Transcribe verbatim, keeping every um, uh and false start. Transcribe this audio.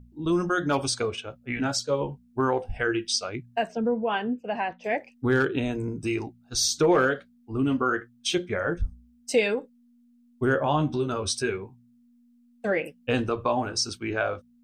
Lunenburg, Nova Scotia, a UNESCO World Heritage Site. That's number one for the hat trick. We're in the historic Lunenburg Shipyard. Two. We're on Bluenose too. Three. And the bonus is we have